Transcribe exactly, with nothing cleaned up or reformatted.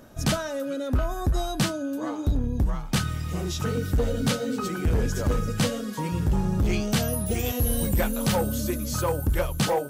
Spy when I'm on the move. Headed straight for the money. We got the whole city sold up, rolled